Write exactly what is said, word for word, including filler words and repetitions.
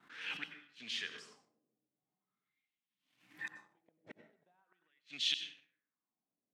relationships. That relationship